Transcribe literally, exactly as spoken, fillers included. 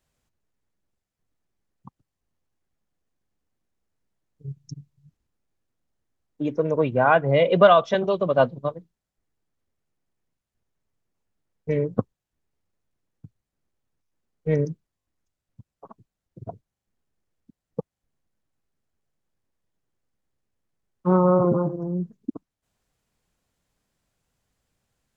ये तो मेरे को याद है, एक बार ऑप्शन दो तो बता दूंगा मैं। हम्म। हम्म। हम्म,